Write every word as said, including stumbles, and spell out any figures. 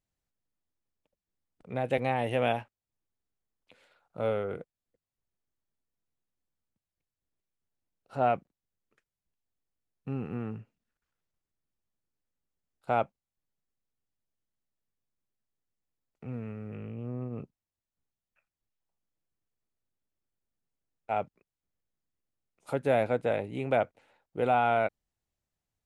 น่าจะง่ายใช่ไหมเออครับอืมอืมครับอืมครับเข้าใจเข้าใจยิ่งแบบเวลา